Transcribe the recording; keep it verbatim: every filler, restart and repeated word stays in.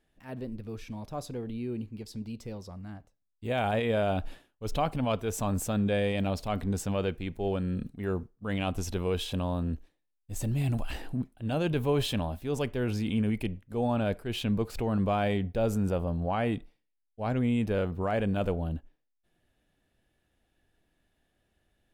Advent devotional. I'll toss it over to you, and you can give some details on that. Yeah, I uh, was talking about this on Sunday, and I was talking to some other people when we were bringing out this devotional, and they said, man, another devotional. It feels like there's, you know, you could go on a Christian bookstore and buy dozens of them. Why, why do we need to write another one?